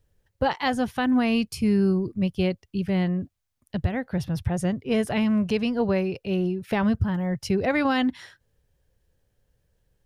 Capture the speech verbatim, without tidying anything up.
But as a fun way to make it even a better Christmas present is I am giving away a family planner to everyone